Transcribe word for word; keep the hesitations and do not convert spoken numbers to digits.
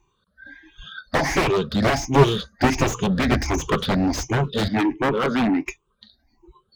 Auch Pferde, die Last nur durch das Gebirge transportieren mussten, erhielten nur wenig.